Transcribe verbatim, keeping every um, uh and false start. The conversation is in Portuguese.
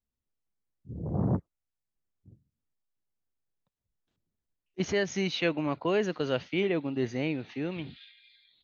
E você assiste alguma coisa com a sua filha, algum desenho, filme?